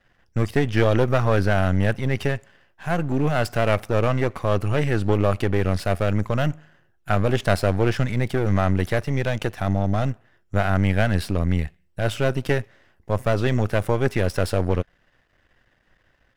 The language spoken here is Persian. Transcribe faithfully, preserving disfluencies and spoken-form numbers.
نکته جالب و حائز اهمیت اینه که هر گروه از طرفداران یا کادرهای حزب الله که به ایران سفر میکنن اولش تصورشون اینه که به مملکتی میرن که تماماً و عمیقاً اسلامیه، در صورتی که با فضای متفاوتی از تصورات